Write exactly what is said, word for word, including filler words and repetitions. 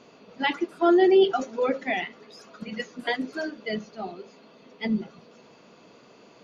Like a colony of worker ants, they dismantle their stalls and nests.